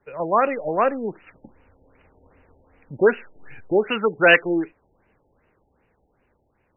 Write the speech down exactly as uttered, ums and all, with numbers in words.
a lot of a lot of you. This this is exactly